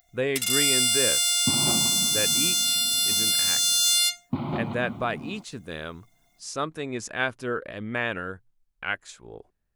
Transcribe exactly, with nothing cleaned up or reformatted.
They agree in this, that each is an act, and that by each of them something is after a manner actual.